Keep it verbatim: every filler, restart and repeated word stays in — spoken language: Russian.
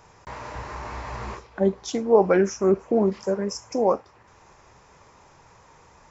от чего большой хуй то растет